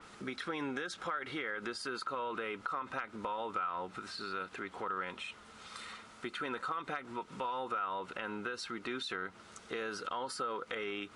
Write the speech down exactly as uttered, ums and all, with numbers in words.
Between this part here, this is called a compact ball valve. This is a three-quarter inch. Between the compact ball valve and this reducer is also a